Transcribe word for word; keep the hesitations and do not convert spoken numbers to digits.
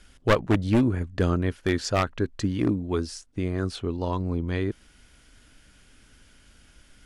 What would you have done if they socked it to you, was the answer Longley made.